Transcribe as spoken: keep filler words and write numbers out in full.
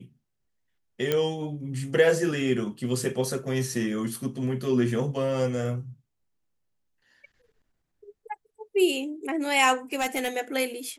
Eu, de brasileiro, que você possa conhecer, eu escuto muito Legião Urbana. Vi, mas não é algo que vai ter na minha playlist.